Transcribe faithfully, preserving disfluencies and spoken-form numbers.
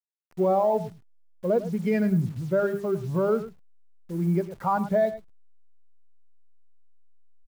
twelve. Well, let's begin in the very first verse so we can get the context.